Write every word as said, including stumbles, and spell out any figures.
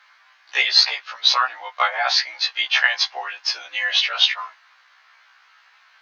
They escape from Zarniwoop by asking to be transported to the nearest restaurant.